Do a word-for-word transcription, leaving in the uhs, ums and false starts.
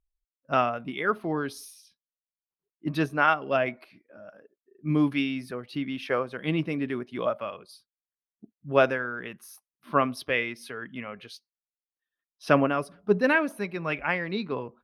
Uh, the Air Force, it does not like, uh, movies or T V shows or anything to do with U F Os, whether it's from space or, you know, just someone else. But then I was thinking like Iron Eagle.